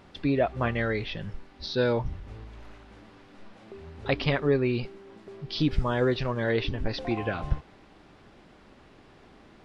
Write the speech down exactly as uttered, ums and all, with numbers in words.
speed up my narration, so I can't really keep my original narration if I speed it up.